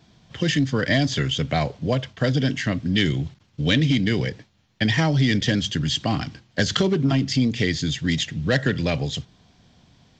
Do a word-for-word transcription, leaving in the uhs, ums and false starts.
pushing for answers about what President Trump knew, when he knew it, and how he intends to respond. As COVID nineteen cases reached record levels